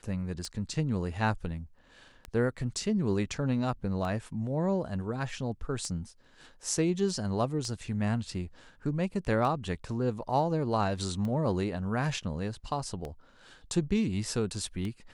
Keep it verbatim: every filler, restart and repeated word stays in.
thing that is continually happening. There are continually turning up in life moral and rational persons, sages and lovers of humanity, who make it their object to live all their lives as morally and rationally as possible, to be, so to speak,